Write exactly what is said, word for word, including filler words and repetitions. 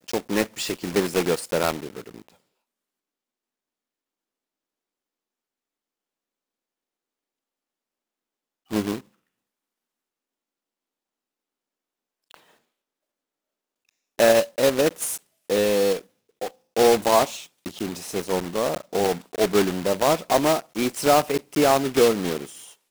çok net bir şekilde bize gösteren bir bölümdü. Hı hı. Ee, evet, e, o, o var ikinci sezonda, o o bölümde var ama itiraf ettiği anı görmüyoruz.